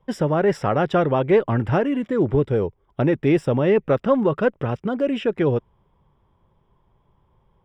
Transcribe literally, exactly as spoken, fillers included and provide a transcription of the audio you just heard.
સવારે સાડા ચાર વાગે અણધારી રીતે ઊભો થયો અને તે સમયે પ્રથમ વખત પ્રાર્થના કરી શક્યો હતો.